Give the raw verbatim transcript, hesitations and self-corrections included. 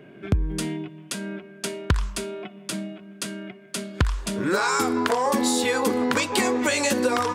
I want you, we can bring it down.